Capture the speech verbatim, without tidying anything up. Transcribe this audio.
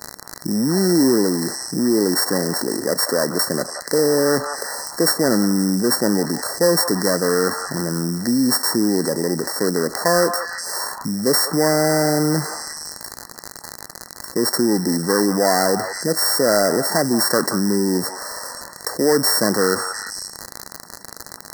really, really strangely. That's where I'm just going to pair. This one and this one will be close together, and then these two will get a little bit further apart. This one, those two will be very wide. Let's uh, let's have these start to move towards center.